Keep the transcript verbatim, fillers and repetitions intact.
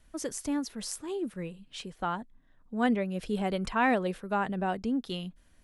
It stands for slavery, she thought, wondering if he had entirely forgotten about Dinky.